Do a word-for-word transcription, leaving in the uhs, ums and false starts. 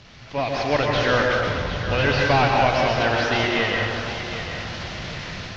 Bucks, what a jerk. Well, there's five bucks I'll never see again.